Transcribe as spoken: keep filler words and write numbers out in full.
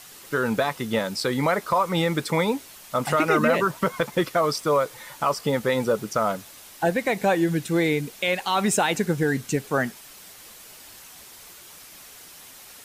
and back again. So you might have caught me in between. I'm trying to remember, but I think I was still at House Campaigns at the time. I think I caught you in between. And obviously I took a very different